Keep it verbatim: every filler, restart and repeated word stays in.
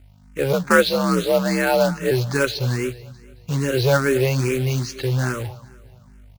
If a person is living out of his destiny, he knows everything he needs to know.